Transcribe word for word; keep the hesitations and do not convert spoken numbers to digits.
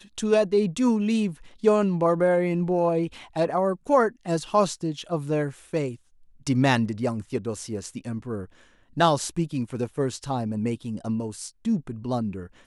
to that they do leave yon barbarian boy at our court as hostage of their faith," demanded young Theodosius the emperor, now speaking for the first time and making a most stupid blunder